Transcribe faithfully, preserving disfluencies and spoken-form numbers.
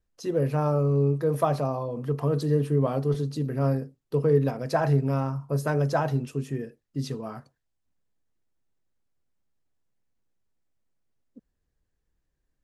基本上跟发小，我们就朋友之间出去玩儿都是基本上都会两个家庭啊，或三个家庭出去一起玩儿。